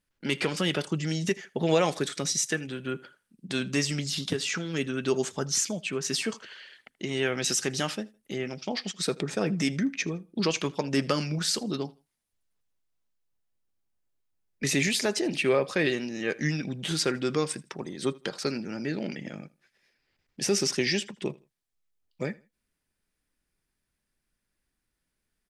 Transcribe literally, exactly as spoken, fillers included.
mais qu'en même temps il n'y ait pas trop d'humidité. Donc voilà, on ferait tout un système de, de, de déshumidification et de, de refroidissement, tu vois, c'est sûr. Et, euh, mais ça serait bien fait. Et donc non, je pense que ça peut le faire avec des bulles, tu vois. Ou genre tu peux prendre des bains moussants dedans. Mais c'est juste la tienne, tu vois. Après, il y a une il y a une ou deux salles de bain faites pour les autres personnes de la maison, mais, euh, mais ça, ça serait juste pour toi. Ouais.